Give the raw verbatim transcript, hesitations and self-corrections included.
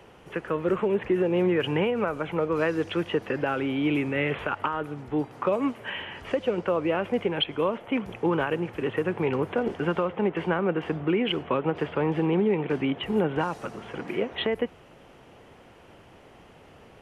Kao vrhunski zanimljiv, jer nema baš mnogo veze, čućete da li ili ne sa azbukom. Sve će vam to objasniti naši gosti u narednih pedesetak minuta, zato ostanite s nama da se bliže upoznate s ovim zanimljivim gradićem na zapadu Srbije. Šetajte